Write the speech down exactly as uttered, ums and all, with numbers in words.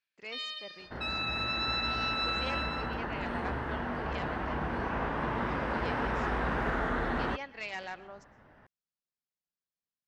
tres perritos. Y pues ella lo quería regalar, no lo quería vender. Oye, pues querían regalarlos